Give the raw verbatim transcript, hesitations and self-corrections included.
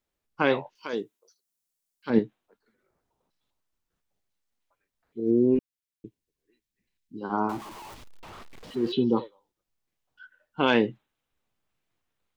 はい、はい、はい。おー、いやー、青春だ。はい。